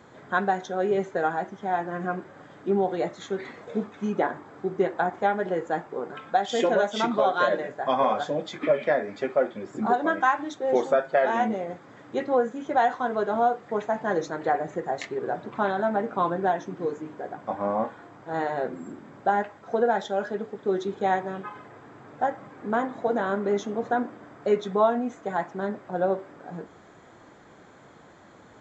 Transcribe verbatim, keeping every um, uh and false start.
هم بچه‌ها یه استراحتی کردن، هم این موقعیتی شد خوب دیدن، خوب دقت کردن و لذت بردن. بچه‌های کلاس من واقعا لذت بردن. آها شما چی کار کردین؟ چه کاری تونستین بکنید؟ حالا من قبلش بهش فرصت کردین؟ بله. یه توضیحی که برای خانواده‌ها فرصت نداشتم جلسه تشکیل بدم. تو کانالم ولی کامل براشون توضیح دادم. آها. بعد خود بچه‌ها رو خیلی خوب توجیه کردم. بعد من خودم بهشون گفتم اجبار نیست که حتما حالا